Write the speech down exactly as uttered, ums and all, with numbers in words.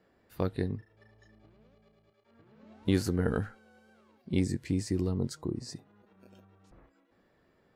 fucking use the mirror. Easy peasy lemon squeezy.